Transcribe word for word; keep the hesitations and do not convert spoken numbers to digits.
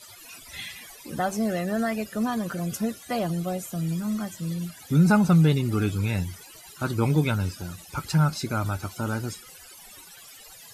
나중에 외면하게끔 하는 그런 절대 양보할 수 없는 한 가지. 윤상 선배님 노래 중에 아주 명곡이 하나 있어요. 박창학 씨가 아마 작사를 하셨어요.